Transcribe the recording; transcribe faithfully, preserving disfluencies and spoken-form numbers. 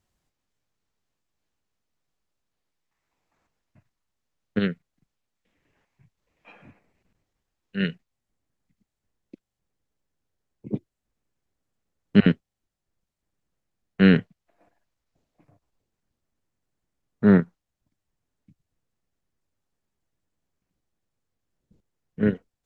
مم. مم. مم. مم. مم. مم.